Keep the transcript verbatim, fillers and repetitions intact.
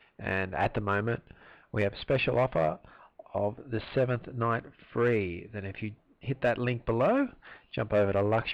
And at the moment we have a special offer of the seventh night free. Then if you hit that link below, jump over to luxury